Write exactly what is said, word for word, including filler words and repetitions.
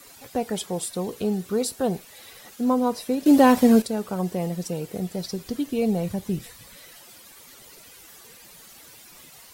backpackers hostel in Brisbane. De man had veertien dagen in hotelquarantaine gezeten en testte drie keer negatief.